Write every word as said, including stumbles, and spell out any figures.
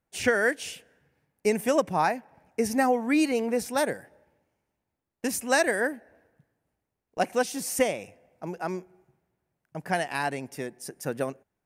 church in Philippi is now reading this letter. This letter, like let's just say, I'm I'm I'm kind of adding to so don't